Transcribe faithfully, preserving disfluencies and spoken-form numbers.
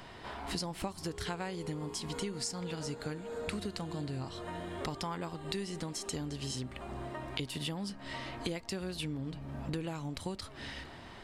faisant force de travail et d'inventivité au sein de leurs écoles, tout autant qu'en dehors, portant alors deux identités indivisibles, étudiantes et acteuses du monde, de l'art entre autres,